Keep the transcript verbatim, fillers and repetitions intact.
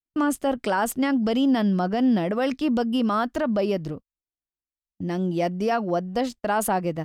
Master ಕ್ಲಾಸ್ನ್ಯಾಗ್ ಬರೀ ನನ್ ಮಗನ್ ನಡವಳ್ಕಿ ಬಗ್ಗೆ ಮಾತ್ರ ಬೈಯದ್ರು, ನಂಗ್ ಯದ್ಯಾಗ್ ಒದ್ದಷ್ಟ್ ತ್ರಾಸ್ ಆಗ್ಯಾದ.